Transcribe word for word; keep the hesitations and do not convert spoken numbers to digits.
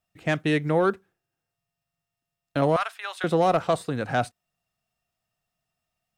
can't be ignored. In a lot of fields, there's a lot of hustling that has to